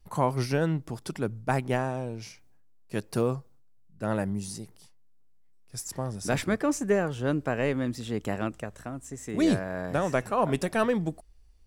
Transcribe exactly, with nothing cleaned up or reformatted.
encore jeune pour tout le bagage que tu as dans la musique. Qu'est-ce que tu penses de ça? Ben, je me considère jeune, pareil, même si j'ai quarante-quatre ans. Tu sais, c'est, oui, euh, non, d'accord, mais tu as quand même beaucoup